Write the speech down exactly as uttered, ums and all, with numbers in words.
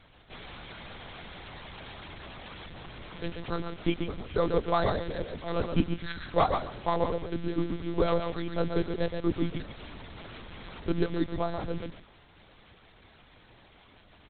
Internal seating show the flight on a T V slide, following the new U L three hundred and three. The new plan